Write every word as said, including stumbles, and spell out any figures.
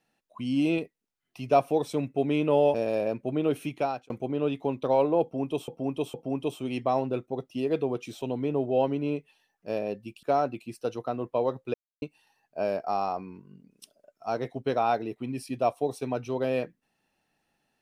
qui ti dà forse un po' meno eh, un po' meno efficacia, un po' meno di controllo appunto su punto su punto sui rebound del portiere, dove ci sono meno uomini eh, di, chi, di chi sta giocando il power play eh, a, a recuperarli, quindi si dà forse maggiore